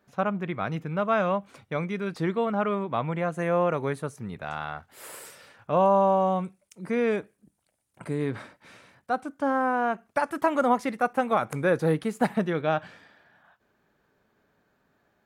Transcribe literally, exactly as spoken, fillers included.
사람들이 많이 듣나봐요. 영디도 즐거운 하루 마무리하세요 라고 해주셨습니다. 어, 그, 그, 따뜻한, 따뜻한 거는 확실히 따뜻한 것 같은데, 저희 키스타 라디오가